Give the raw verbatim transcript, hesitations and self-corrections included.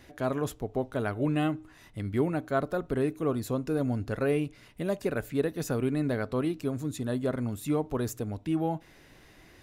Carlos Popoca Laguna, envió una carta al periódico El Horizonte de Monterrey en la que refiere que se abrió una indagatoria y que un funcionario ya renunció por este motivo.